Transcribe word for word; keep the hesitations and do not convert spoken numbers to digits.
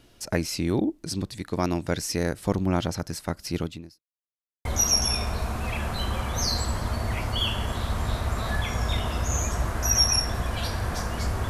z I C U, zmodyfikowaną wersję formularza satysfakcji rodziny.